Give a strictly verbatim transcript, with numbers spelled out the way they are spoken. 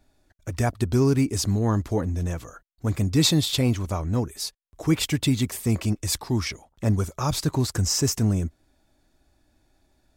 Adaptability is more important than ever. When conditions change without notice, quick strategic thinking is crucial. And with obstacles consistently